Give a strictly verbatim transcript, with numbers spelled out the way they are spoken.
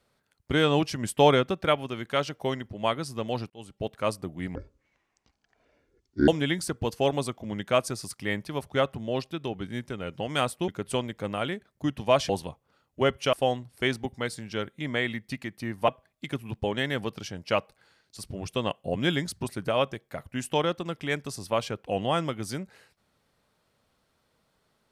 Преди да научим историята, трябва да ви кажа кой ни помага, за да може този подкаст да го има. OmniLinks е платформа за комуникация с клиенти, в която можете да обедините на едно място апликационни канали, които ваши ползва. WebChat, фон, Facebook Messenger, имейли, тикети, веб и като допълнение вътрешен чат. С помощта на OmniLinks проследявате както историята на клиента с вашият онлайн магазин,